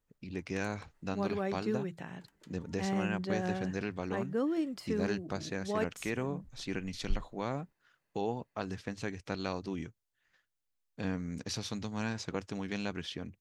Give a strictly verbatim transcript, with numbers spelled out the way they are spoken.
y le quedas dando What la do I do espalda, with that? de, de esa manera And puedes uh, defender el I balón go y dar el into pase hacia el what arquero, así reiniciar la jugada, o al defensa que está al lado tuyo. Em, esas son dos maneras de sacarte muy bien la presión.